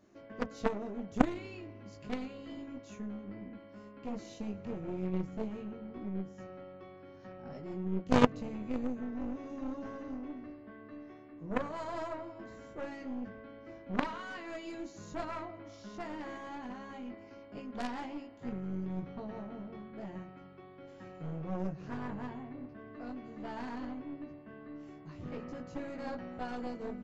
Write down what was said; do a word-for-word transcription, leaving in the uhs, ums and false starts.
that your dreams came true. Guess she gave you things I didn't give to you. Oh, friend, why are you so shy? Ain't like you hold back or hide from the light. I hate to turn up out of the